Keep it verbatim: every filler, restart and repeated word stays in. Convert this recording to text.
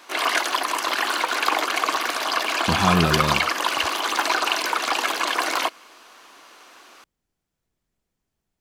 محللة